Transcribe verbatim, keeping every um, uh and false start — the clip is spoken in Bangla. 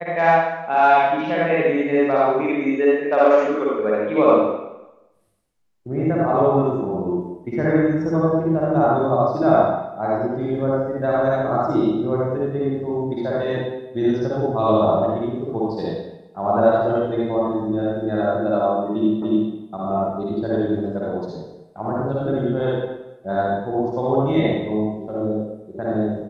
একটা টি-শার্টের বিজনেস বা হুডির বিজনেস কিন্তু আমরা শুরু করতে পারি, কি বলো? তুমি এটা ভালো বলেছো বন্ধু। টি-শার্টের বিজনেসের কথা কিন্তু আমি আগেও ভাবছিলাম। আর যেহেতু ইউনিভার্সিটিতে আমরা এখন আছি, ইউনিভার্সিটিতে কিন্তু টি-শার্টের বিজনেসটা খুব ভালো হয়, অনেকে কিন্তু করছে। আমাদের আশেপাশে দেখবো অনেক জুনিয়র সিনিয়র আছে যারা অলরেডি আমরা এই টি-শার্টের বিজনেসটা করছে। আমরা কিন্তু একটা বিষয়ে আহ, খবর খবর নিয়ে এবং আসলে এখানে